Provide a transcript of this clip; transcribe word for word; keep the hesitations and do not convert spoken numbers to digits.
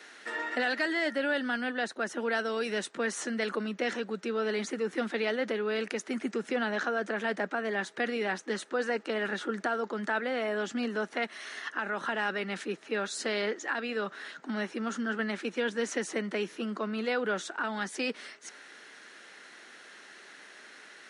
El alcalde de Teruel, Manuel Blasco, ha asegurado hoy, después del comité ejecutivo de la institución ferial de Teruel, que esta institución ha dejado atrás la etapa de las pérdidas después de que el resultado contable de dos mil doce arrojara beneficios. Eh, ha habido, como decimos, unos beneficios de sesenta y cinco mil euros. Aún así,